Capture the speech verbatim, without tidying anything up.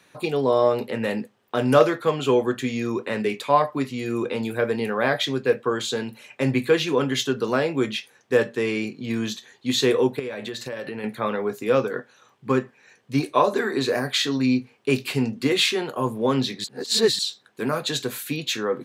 walking along, and then another comes over to you and they talk with you and you have an interaction with that person, and because you understood the language that they used, you say, okay, I just had an encounter with the other. But the other is actually a condition of one's existence. They're not just a feature of